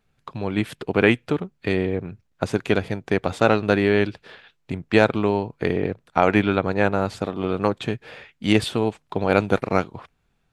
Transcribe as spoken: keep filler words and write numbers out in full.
como lift operator, eh, hacer que la gente pasara al andarivel, limpiarlo, eh, abrirlo en la mañana, cerrarlo en la noche, y eso como grandes rasgos.